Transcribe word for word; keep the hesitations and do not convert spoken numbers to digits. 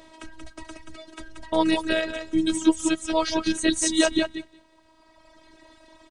En effet, une source proche de celle-ci a dit